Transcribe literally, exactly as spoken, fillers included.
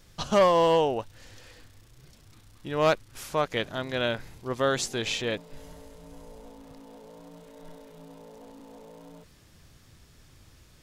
Oh! You know what? Fuck it. I'm gonna reverse this shit.